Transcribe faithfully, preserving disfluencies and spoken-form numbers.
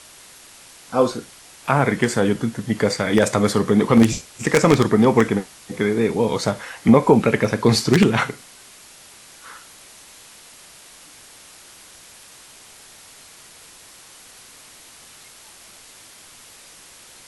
Ah, o sea, ah, riqueza, yo te entendí casa y hasta me sorprendió. Cuando dijiste casa me sorprendió porque me quedé de wow, o sea, no comprar casa, construirla.